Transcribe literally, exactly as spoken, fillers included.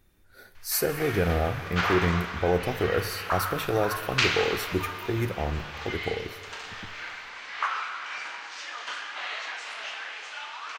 Several genera, including Bolitotherus, are specialized fungivores which feed on polypores.